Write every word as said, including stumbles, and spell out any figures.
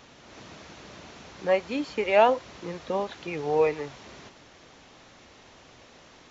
найди сериал ментовские войны